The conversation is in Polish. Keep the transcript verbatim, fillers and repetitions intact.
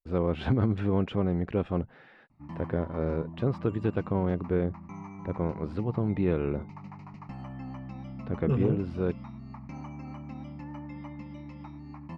Zauważ, że mam wyłączony mikrofon. Taka, e, często widzę taką jakby, taką złotą biel. Taka mhm. biel z